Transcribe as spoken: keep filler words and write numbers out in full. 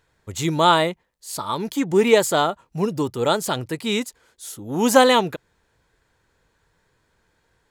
म्हजी मांय सामकी बरी आसा म्हूण दोतोरान सांगतकीच सू जालें आमकां.